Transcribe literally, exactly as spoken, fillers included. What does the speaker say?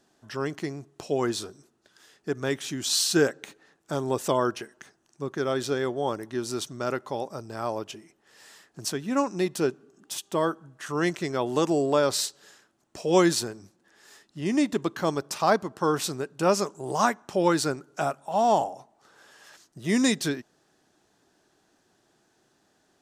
drinking poison. It makes you sick and lethargic. Look at Isaiah one. It gives this medical analogy. And so you don't need to start drinking a little less poison. You need to become a type of person that doesn't like poison at all. You need to